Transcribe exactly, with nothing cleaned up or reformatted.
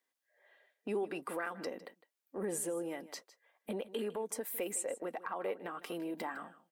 You will be grounded, resilient, and able to face it without it knocking you down.